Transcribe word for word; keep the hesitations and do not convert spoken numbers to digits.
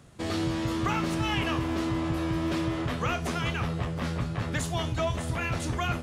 Rob Tyner! Rob Tyner! This one goes round to Rob